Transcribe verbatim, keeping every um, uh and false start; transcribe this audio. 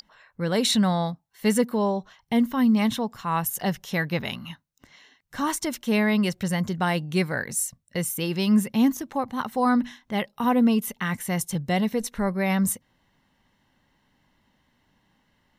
relational, physical, and financial costs of caregiving. Cost of Caring is presented by Givers, a savings and support platform that automates access to benefits programs